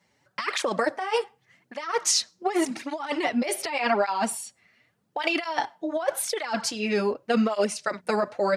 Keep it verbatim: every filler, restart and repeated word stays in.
Actual birthday? That was one Miss Diana Ross. Juanita, what stood out to you the most from the report